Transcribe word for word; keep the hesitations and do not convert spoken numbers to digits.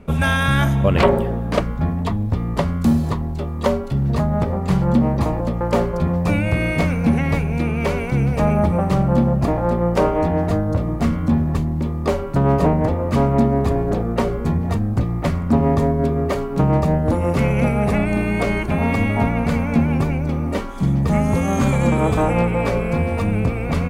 Ponegna.